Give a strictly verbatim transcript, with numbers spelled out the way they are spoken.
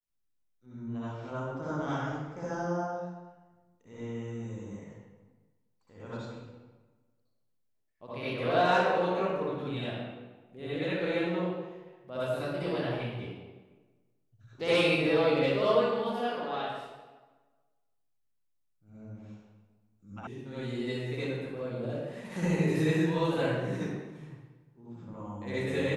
La flauta mágica, eh, yo creo que sí. Ok, te voy a dar otra oportunidad. Mira, mira que hoy ando bastante buena gente. Te, te doy Beethoven, Mozart o Bach. Mm, ma- No, ya, ya sé que no te puedo ayudar. Ese es Mozart. Uf, no. Excelente.